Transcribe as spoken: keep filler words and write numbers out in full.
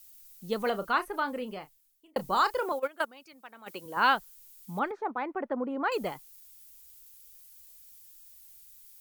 எவ்வளவு காசு வாங்குறீங்க? இந்த பாத்ரூமை ஒழுங்கா மெயின்டைன் பண்ண மாட்டீங்களா? மனுஷன் பயன்படுத்த முடியுமா இத?